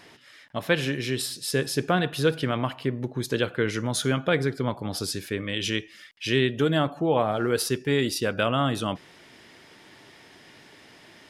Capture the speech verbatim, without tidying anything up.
En fait, je, je, c'est, c'est pas un épisode qui m'a marqué beaucoup. C'est-à-dire que je m'en souviens pas exactement comment ça s'est fait. Mais j'ai, j'ai donné un cours à l'E S C P ici à Berlin. Ils ont un